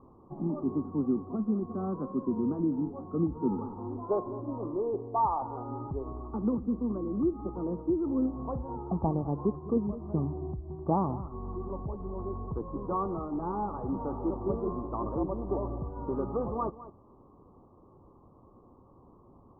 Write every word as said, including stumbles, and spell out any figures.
Qui est exposé au troisième étage à côté de Malévis, comme il se doit. Ceci n'est pas un musée. Ah donc c'est pour Malévis, c'est un assis de bruit. On parlera d'exposition, d'art. Ce qui donne un art à une société du temps rigide, c'est le besoin.